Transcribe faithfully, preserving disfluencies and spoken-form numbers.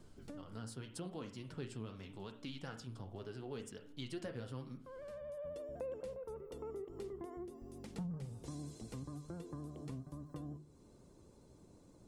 哦，那所以中国已经退出了美国第一大进口国的这个位置，也就代表说，嗯